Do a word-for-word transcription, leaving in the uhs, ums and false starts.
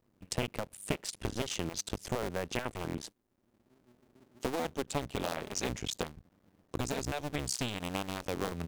take up fixed positions to throw their javelins. The word Britoculi is interesting, because it has never been seen in any other Roman